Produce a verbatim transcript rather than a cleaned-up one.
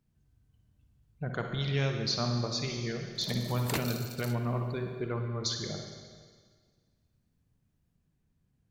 La capilla de San Basilio se encuentra en el extremo norte de la universidad.